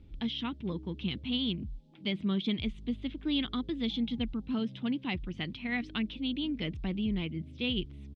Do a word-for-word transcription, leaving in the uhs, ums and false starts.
a Shop Local campaign. This motion is specifically in opposition to the proposed twenty-five percent tariffs on Canadian goods by the United States.